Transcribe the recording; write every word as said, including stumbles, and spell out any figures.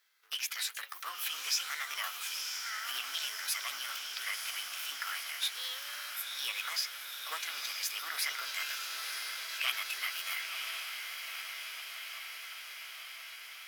Extra super cupón fin de semana de la O N C E. cien mil euros al año durante veinticinco años. Y además, cuatro millones de euros al contado. Gánate la vida.